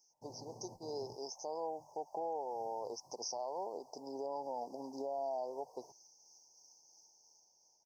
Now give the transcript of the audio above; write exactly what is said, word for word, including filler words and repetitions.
Pues fíjate que he estado un poco estresado, he tenido un día algo pesado.